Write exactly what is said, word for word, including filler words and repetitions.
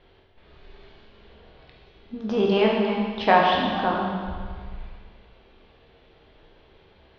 деревня чашниково